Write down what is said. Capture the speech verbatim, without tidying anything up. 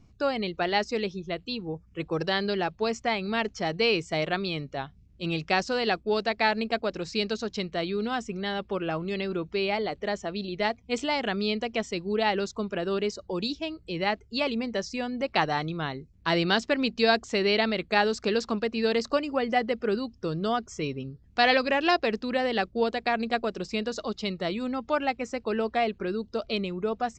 en el Palacio Legislativo, recordando la puesta en marcha de esa herramienta. En el caso de la cuota cárnica cuatrocientos ochenta y uno asignada por la Unión Europea, la trazabilidad es la herramienta que asegura a los compradores origen, edad y alimentación de cada animal. Además, permitió acceder a mercados que los competidores con igualdad de producto no acceden. Para lograr la apertura de la cuota cárnica cuatrocientos ochenta y uno, por la que se coloca el producto en Europa